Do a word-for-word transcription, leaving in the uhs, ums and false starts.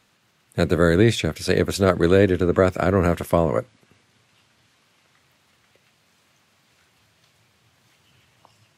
At the very least, you have to say, if it's not related to the breath, I don't have to follow it.